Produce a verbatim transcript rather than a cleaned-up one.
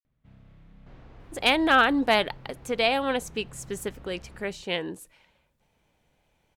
and non, but today I want to speak specifically to Christians.